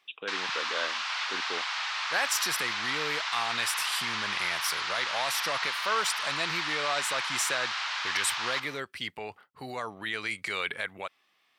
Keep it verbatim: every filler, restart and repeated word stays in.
Just played against that guy. It's pretty cool. That's just a really honest human answer, right? Awestruck at first, and then he realized, like he said, they're just regular people who are really good at what